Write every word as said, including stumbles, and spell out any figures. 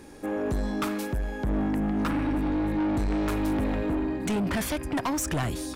Den perfekten Ausgleich